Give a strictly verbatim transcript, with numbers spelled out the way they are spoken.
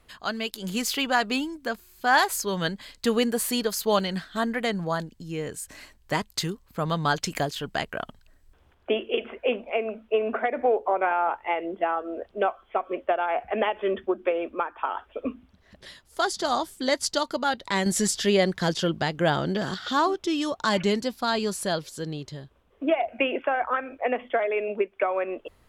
on making history by being the first woman to win the seat of Swan in one hundred one years. That too from a multicultural background. The, it's an incredible honour and um, not something that I imagined would be my path. First off, let's talk about ancestry and cultural background. How do you identify yourself, Zanita? Yeah, the, so I'm an Australian with Goan